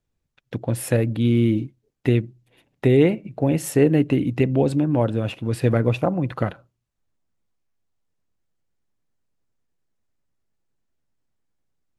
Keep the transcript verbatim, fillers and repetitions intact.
Tu consegue ter, ter e conhecer, né? E ter, e ter boas memórias. Eu acho que você vai gostar muito, cara.